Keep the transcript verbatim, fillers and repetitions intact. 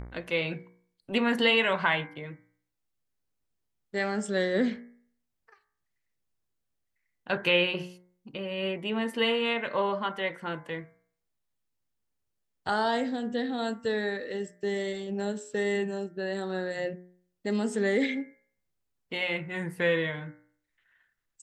Ok. Demon Slayer o Haikyuu. Demon Slayer. Ok. Eh, Demon Slayer o Hunter x Hunter. Ay, Hunter x Hunter, este, no sé, no sé, déjame ver. Demon Slayer. ¿Qué? ¿En serio?